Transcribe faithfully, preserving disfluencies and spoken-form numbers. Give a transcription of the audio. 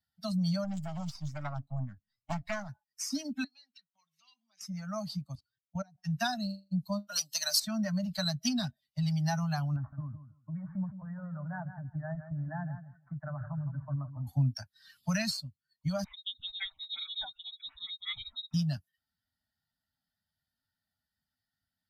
millones de dosis de la vacuna. Y acá, simplemente por dogmas ideológicos, por atentar en contra de la integración de América Latina, eliminaron la UNASUR. Hubiésemos podido lograr cantidades similares si trabajamos de forma conjunta. Por eso, yo hace Latina